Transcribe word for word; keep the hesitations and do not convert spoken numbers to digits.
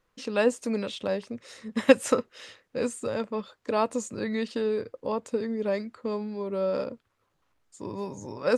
Leistungen erschleichen. Also, weißt du, einfach gratis in irgendwelche Orte irgendwie reinkommen oder so so so, weißt